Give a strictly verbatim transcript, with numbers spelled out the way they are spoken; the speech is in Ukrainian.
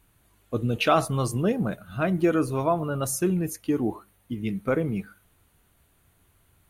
Одночасно з ними Ганді розвивав ненасильницький рух, і він переміг.